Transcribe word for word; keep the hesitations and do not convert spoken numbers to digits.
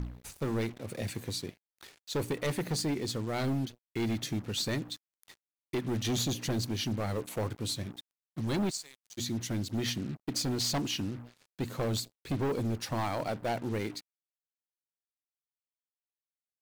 the rate of efficacy. So if the efficacy is around eighty-two percent, it reduces transmission by about forty percent. And when we say reducing transmission, it's an assumption because people in the trial at that rate